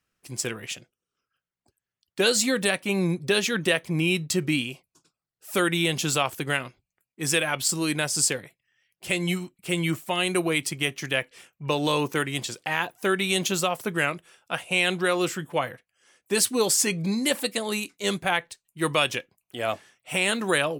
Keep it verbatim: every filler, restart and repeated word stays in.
consideration. Does your decking, does your deck need to be thirty inches off the ground? Is it absolutely necessary? Can you can you find a way to get your deck below thirty inches? At thirty inches off the ground, a handrail is required. This will significantly impact your budget. Yeah. Handrail,